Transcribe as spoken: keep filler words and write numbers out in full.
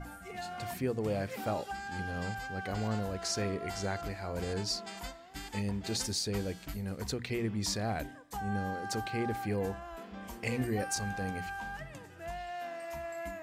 to feel the way I felt, you know, like I want to like say exactly how it is, and just to say like, you know, it's okay to be sad, you know, it's okay to feel angry at something if